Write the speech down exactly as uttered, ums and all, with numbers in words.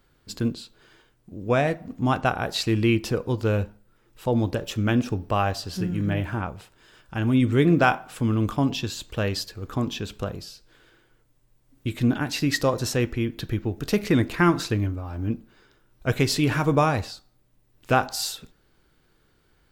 instance, where might that actually lead to other far more detrimental biases that mm. you may have? And when you bring that from an unconscious place to a conscious place, you can actually start to say pe- to people, particularly in a counselling environment, okay, so you have a bias. That's